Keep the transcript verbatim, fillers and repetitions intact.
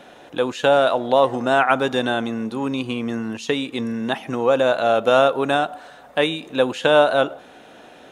لو شاء الله ما عبدنا من دونه من شيء نحن ولا آباؤنا، أي لو شاء